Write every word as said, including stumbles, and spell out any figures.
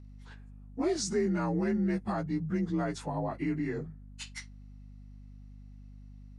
Wednesday now when NEPA they bring light for our area.